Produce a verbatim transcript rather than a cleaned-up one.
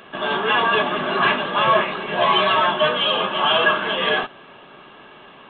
The real difference is in the power.